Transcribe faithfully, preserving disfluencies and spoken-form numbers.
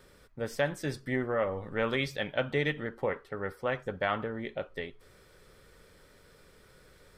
The Census Bureau released an updated report to reflect the boundary update.